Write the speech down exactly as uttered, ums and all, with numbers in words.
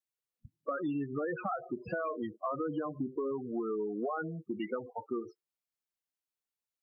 But it is very hard to tell if other young people will want to become hawkers.